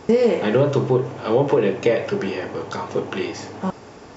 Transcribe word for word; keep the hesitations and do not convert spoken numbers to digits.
I don't want to put, I won't put a cat to be have a comfort place.